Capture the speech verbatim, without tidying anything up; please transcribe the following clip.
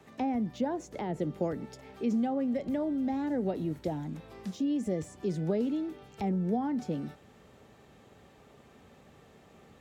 And just as important is knowing that no matter what you've done, Jesus is waiting and wanting